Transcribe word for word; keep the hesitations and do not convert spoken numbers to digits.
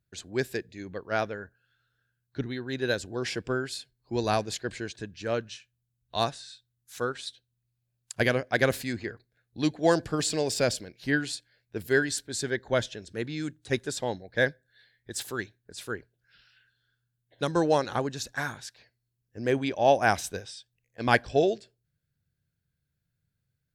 with it do, but rather could we read it as worshipers who allow the scriptures to judge us first? I got a, I got a few here. Lukewarm personal assessment. Here's the very specific questions. Maybe you take this home, okay? It's free. It's free. Number one, I would just ask, and may we all ask this. Am I cold?